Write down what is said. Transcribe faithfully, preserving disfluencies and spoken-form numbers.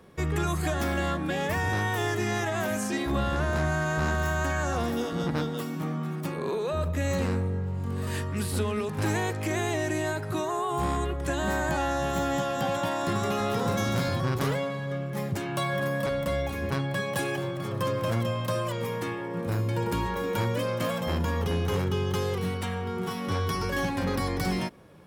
Ojalá me dieras igual. Ok, solo te quería contar.